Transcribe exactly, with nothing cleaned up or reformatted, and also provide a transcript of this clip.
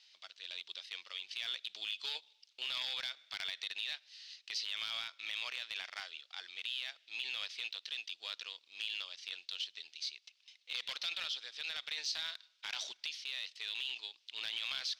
aparte de la Diputación Provincial, y publicó una obra para la eternidad que se llamaba Memorias de la Radio, Almería, mil novecientos treinta y cuatro a mil novecientos setenta y siete. Eh, por tanto, la Asociación de la Prensa hará justicia este domingo, un año más,